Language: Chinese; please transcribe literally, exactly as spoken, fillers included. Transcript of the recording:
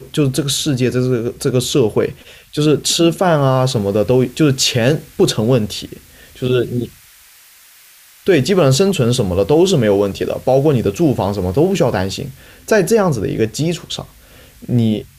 就是这个世界，这个这个社会，就是吃饭啊什么的都就是钱不成问题，就是你对基本上生存什么的都是没有问题的，包括你的住房什么都不需要担心。在这样子的一个基础上，你